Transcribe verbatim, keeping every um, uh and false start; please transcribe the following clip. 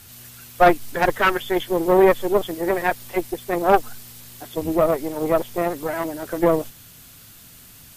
Like, I had a conversation with Louie. I said, listen, you're going to have to take this thing over. I said, we got to, you know, we got to stand the ground. We're not going to be able to